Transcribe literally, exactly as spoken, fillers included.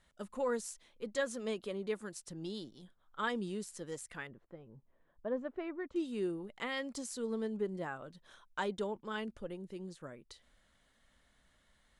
Of course, it doesn't make any difference to me. I'm used to this kind of thing. But as a favor to you and to Suleiman bin Daud, I don't mind putting things right.